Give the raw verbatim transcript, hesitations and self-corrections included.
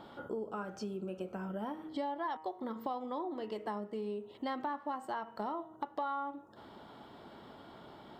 u ở gì mấy cái tàu ra do ra cúc nằng phong nó mấy cái tàu thì nam ba khoa sạp có apong